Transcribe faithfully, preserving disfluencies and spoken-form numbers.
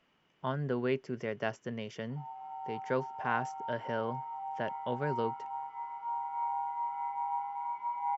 On the way to their destination, they drove past A hill that overlooked